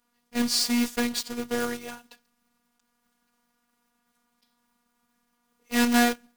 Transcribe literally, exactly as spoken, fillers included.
and see things to the very end. And that